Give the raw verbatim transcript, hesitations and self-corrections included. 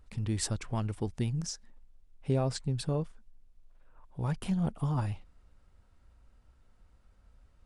can do such wonderful things, he asked himself. Why cannot I?